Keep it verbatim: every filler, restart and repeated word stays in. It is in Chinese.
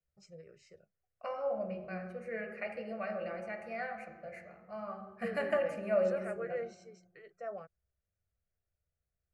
那个游戏了。哦，我明白，就是还可以跟网友聊一下天啊什么的，是吧？哦，对对对，挺有意思的。还会认识在网。